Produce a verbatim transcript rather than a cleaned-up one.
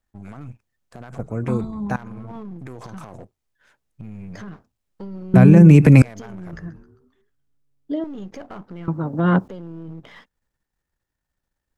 ผมมั้งตอนนั้นผมก็อ๋ดูตามอดูของเขาค่ะอืมค่ะอืแล้วเรื่องมนี้เป็นยังไงจริงบ้างครับค่ะเรื่องนี้ก็ออกแนวแบบว่าเป็น